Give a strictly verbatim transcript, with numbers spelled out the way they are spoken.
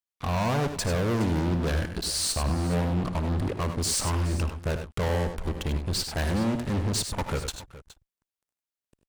I tell you there is someone on the other side of that door putting his hand in his pocket.